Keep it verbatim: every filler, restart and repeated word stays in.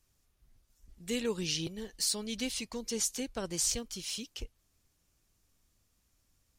Dès l'origine, son idée fut contestée par des scientifiques.